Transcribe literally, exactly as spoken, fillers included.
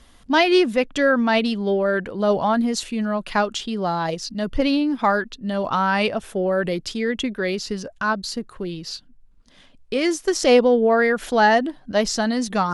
Mighty victor, mighty lord, low on his funeral couch he lies. No pitying heart, no eye afford a tear to grace his obsequies. Is the sable warrior fled? Thy son is gone.